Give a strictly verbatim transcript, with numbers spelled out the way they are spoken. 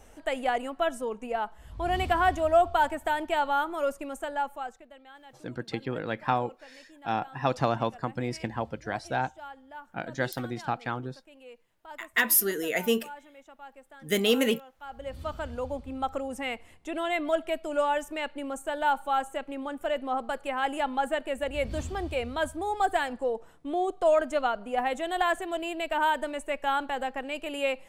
तैयारियों पर जोर दिया। उन्होंने कहा जो लोग पाकिस्तान के अवाम और उसकी मुसल्लह अफवाज के दरमियान in particular like how uh, how telehealth companies can help address that uh, address some of these top challenges. Absolutely. I think the name of the काबिल फ़ख्र लोगों की मकरूज़ हैं जिन्होंने मुल्क के तुलो अर्ज़ में अपनी मुसल्लह अफ़वाज से अपनी मुनफरिद मोहब्बत के हालिया मज़हर के ज़रिए दुश्मन के मज़मूम मज़ाइम को मुंह तोड़ जवाब दिया है। जनरल आसिम मुनीर ने कहा अदम इस्तेहकाम पैदा करने के लिए